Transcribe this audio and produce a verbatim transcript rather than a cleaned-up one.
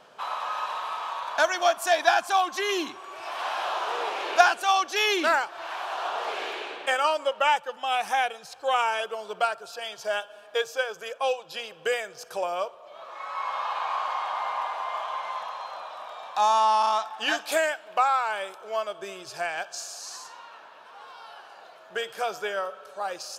Everyone say, that's O G. That's O G. Now, and on the back of my hat, inscribed on the back of Shane's hat, it says the O G Benz Club. Uh, you can't buy one of these hats because they're priced